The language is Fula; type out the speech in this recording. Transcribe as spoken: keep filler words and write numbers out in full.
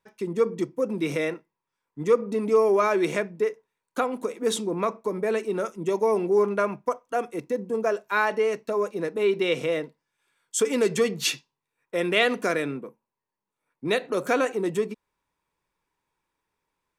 hakke jobdi potdi hen. Jobdi ndi o wawi hebde kanko e ɓesgu makko bela ina jogo ngurdam poɗɗam e teddungal aade tawa ina ɓeyde hen. So ina jojji e nden ka rendo neɗɗo kala ina jogi